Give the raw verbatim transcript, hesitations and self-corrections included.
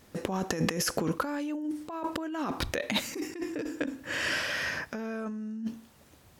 poate descurca e un papă lapte.